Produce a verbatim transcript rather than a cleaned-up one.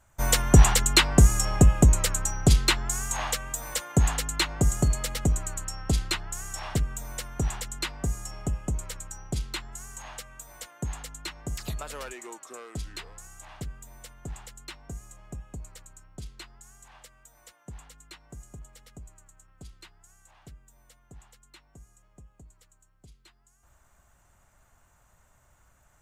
Maserati go crazy.